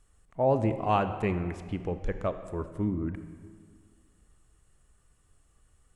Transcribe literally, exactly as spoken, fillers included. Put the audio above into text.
all the odd things people pick up for food.